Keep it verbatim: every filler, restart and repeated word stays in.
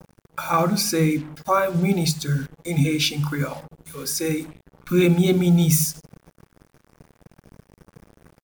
how to say Prime Minister in Haitian Creole. You'll say Premier Ministre.